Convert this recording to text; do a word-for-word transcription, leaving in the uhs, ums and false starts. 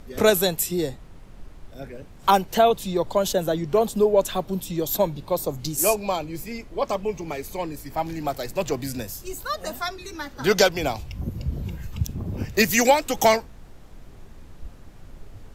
yeah. present here. Okay. And tell to your conscience that you don't know what happened to your son because of this. Young man, you see, what happened to my son is a family matter. It's not your business. It's not a family matter. Do you get me now? If you want to con